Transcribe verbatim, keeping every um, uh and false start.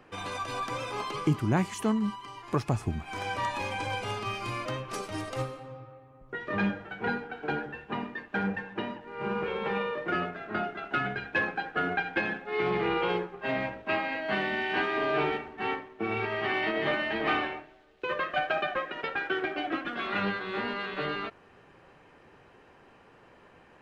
Ή τουλάχιστον προσπαθούμε.